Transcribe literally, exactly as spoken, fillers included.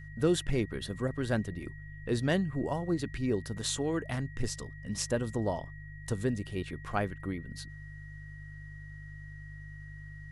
Those papers have represented you as men who always appeal to the sword and pistol instead of the law to vindicate your private grievance.